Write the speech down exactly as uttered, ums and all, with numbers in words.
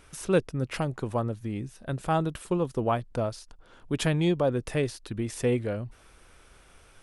slit in the trunk of one of these, and found it full of the white dust, which I knew by the taste to be sago.